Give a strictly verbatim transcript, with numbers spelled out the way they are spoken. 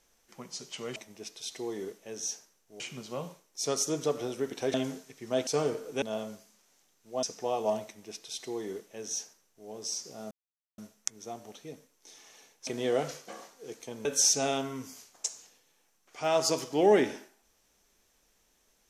point situation can just destroy you as as well. So it's lived up to his reputation. If you make so, then um, one supply line can just destroy you, as was um, exampled here. So an era, it can. It's um, paths of glory.